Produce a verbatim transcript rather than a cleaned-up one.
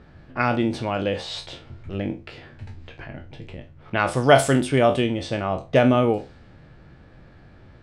adding to my list, link to parent ticket. Now for reference, we are doing this in our demo.